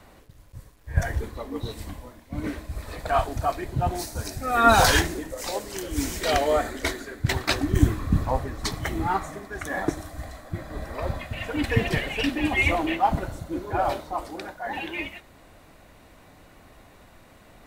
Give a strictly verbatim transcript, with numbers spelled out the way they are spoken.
É, aí tu tá botando o cabrito da montanha. Ah, ele, ele come a hora que você põe o milho, talvez e nasce no deserto. Você não tem, você não tem noção, não dá pra te explicar o sabor da carne.